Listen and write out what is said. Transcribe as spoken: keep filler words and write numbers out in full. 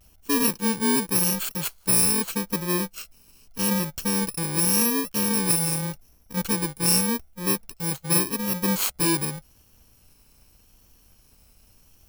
He had eaten the grass as far as he could reach, and had turned around and around until the ground looked as though it had been spaded.